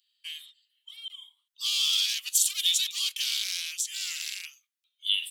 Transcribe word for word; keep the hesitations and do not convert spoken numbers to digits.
Woo! Live! It's Stupid Tuesday Podcast! Yeah! Yes.